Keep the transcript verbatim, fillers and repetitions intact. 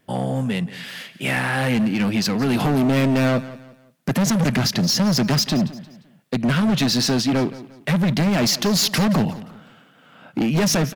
home, and yeah, and you know, he's a really holy man now. But that's not what Augustine says. Augustine acknowledges, he says, you know, every day I still struggle. Yes, I've